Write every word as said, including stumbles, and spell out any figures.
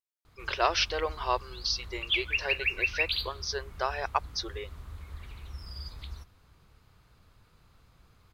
In Klarstellung haben sie den gegenteiligen Effekt und sind daher abzulehnen.